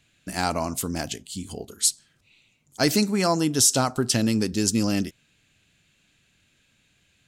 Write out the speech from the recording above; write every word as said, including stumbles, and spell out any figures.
add-on for Magic key holders. I think we all need to stop pretending that Disneyland